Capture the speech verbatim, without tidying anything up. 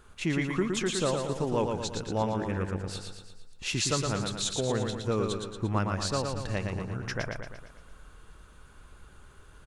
She recruits herself with a locust at longer intervals. She sometimes scorns those whom I myself entangle in her trap.